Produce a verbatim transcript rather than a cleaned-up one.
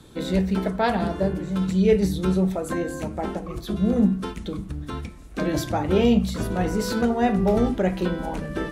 A energia fica parada. Hoje em dia eles usam fazer esses apartamentos muito transparentes, mas isso não é bom para quem mora dentro.